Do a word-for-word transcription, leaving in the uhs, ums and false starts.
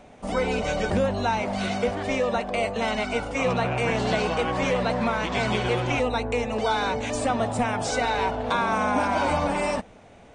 The good life, it feel like Atlanta, it feel like L A, it feel like Miami, it feel like N Y, summertime shy. Ah.